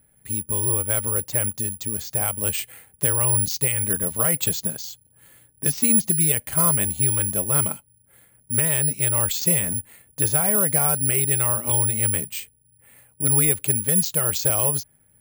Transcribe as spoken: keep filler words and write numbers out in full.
people who have ever attempted to establish their own standard of righteousness. This seems to be a common human dilemma. Men, in our sin, desire a God made in our own image. When we have convinced ourselves